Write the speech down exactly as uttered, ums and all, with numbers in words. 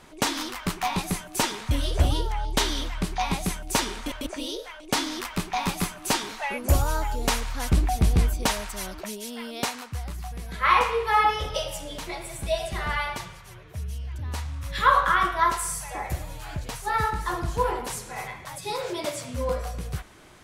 Hi everybody, it's me, Princess Daytime. How I got started. Well, I was born in Smyrna, ten minutes north